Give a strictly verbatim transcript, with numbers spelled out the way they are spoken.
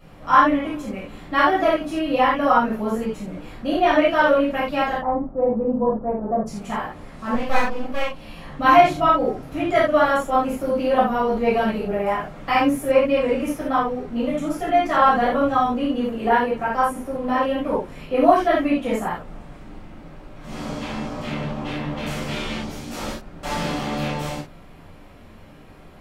ఆమె నటించింది. నగలు ధరించి యాడ్లో ఆమె పోజులు ఇచ్చింది. దీన్ని అమెరికాలోని ప్రఖ్యాత టైమ్స్ స్క్వేర్ బిల్ బోర్డుపై ప్రదర్శించారు. అమెరికా దీనిపై మహేష్ బాబు ట్విట్టర్ ద్వారా స్పందిస్తూ తీవ్ర భావోద్వేగానికి గురయ్యారు. టైమ్స్ స్క్వేర్ ని వెలిగిస్తున్నావు, నిన్ను చూస్తుంటే చాలా గర్వంగా ఉంది, నీవు ఇలాగే ప్రకాశిస్తూ ఉండాలి అంటూ ఎమోషనల్ ట్వీట్ చేశారు.